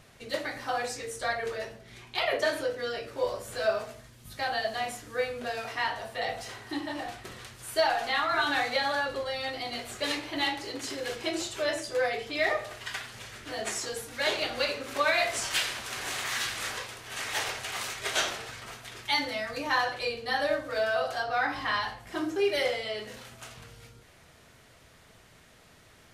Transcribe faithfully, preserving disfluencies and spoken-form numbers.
Different colors to get started with, and it does look really cool, so it's got a nice rainbow hat effect. So now we're on our yellow balloon, and it's going to connect into the pinch twist right here. And it's just ready and waiting for it. And there we have another row of our hat completed.